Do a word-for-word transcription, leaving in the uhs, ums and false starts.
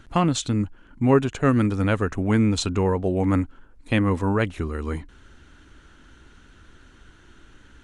Poniston, more determined than ever to win this adorable woman, came over regularly.